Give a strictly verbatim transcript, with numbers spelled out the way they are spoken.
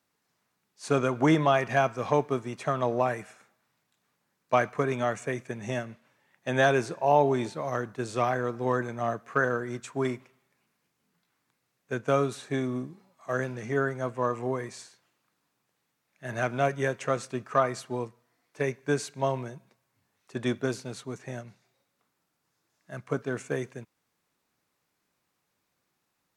so that we might have the hope of eternal life by putting our faith in him. And that is always our desire, Lord, in our prayer each week, that those who are in the hearing of our voice and have not yet trusted Christ will take this moment to do business with him and put their faith in him.